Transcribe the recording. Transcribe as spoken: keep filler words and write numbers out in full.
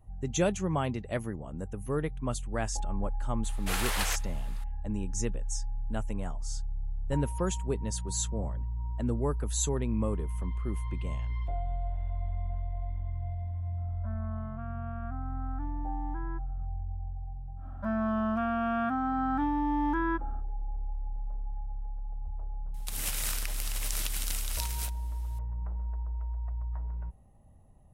The judge reminded everyone that the verdict must rest on what comes from the witness stand and the exhibits, nothing else. Then the first witness was sworn, and the work of sorting motive from proof began.